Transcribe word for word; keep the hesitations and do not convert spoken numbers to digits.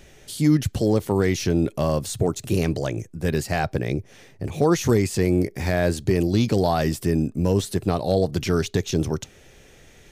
huge proliferation of sports gambling that is happening. And horse racing has been legalized in most, if not all, of the jurisdictions we're